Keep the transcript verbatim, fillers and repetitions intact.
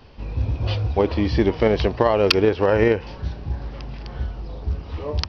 Wait till you see the finishing product of this right here.